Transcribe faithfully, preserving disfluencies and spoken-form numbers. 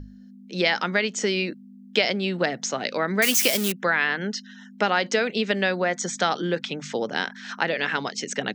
yeah, I'm ready to get a new website, or I'm ready to get a new brand, but I don't even know where to start looking for that. I don't know how much it's going to